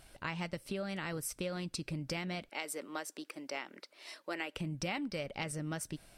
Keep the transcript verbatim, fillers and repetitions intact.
I had the feeling I was failing to condemn it as it must be condemned. When I condemned it as it must be